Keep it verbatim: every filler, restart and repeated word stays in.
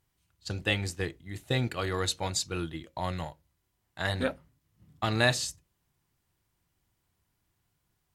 some things that you think are your responsibility are not. And yeah. unless